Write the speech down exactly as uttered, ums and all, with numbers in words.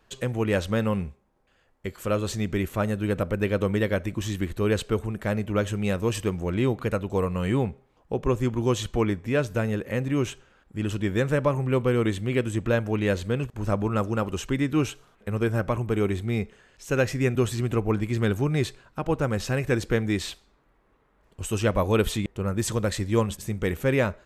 εμβολιασμένων, εκφράζοντας την υπερηφάνεια του για τα πέντε εκατομμύρια κατοίκους της Βικτόριας που έχουν κάνει τουλάχιστον μία δόση του εμβολίου κατά του κορονοϊού. Ο πρωθυπουργός της πολιτείας, Ντάνιελ Έντριους, δήλωσε ότι δεν θα υπάρχουν πλέον περιορισμοί για τους διπλά εμβολιασμένους που θα μπορούν να βγουν από το σπίτι τους, ενώ δεν θα υπάρχουν περιορισμοί στα ταξίδια εντός της Μητροπολιτικής Μελβούρνης από τα μεσάνυχτα της Πέμπτης. Ωστόσο, η απαγόρευση των αντίστοιχων ταξιδιών στην περιφέρεια